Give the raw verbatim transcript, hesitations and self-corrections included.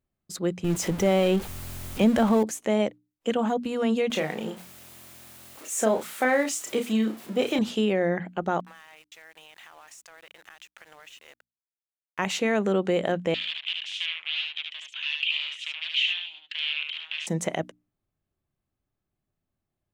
with you today in the hopes that it'll help you in your journey. So first, if you didn't hear about my journey and how I started in entrepreneurship, I share a little bit of that into episode.